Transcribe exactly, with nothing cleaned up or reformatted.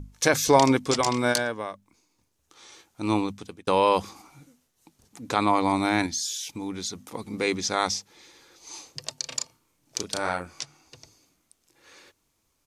Teflon they put on there, but I normally put a bit of oil, gun oil on there, and it's smooth as a fucking baby's ass. Put our